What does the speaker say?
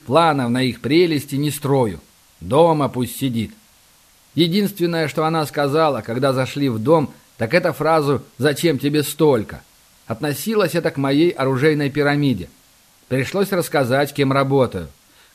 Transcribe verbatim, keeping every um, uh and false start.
Планов на их прелести не строю. Дома пусть сидит. Единственное, что она сказала, когда зашли в дом, так это фразу «Зачем тебе столько?». Относилось это к моей оружейной пирамиде. Пришлось рассказать, кем работаю.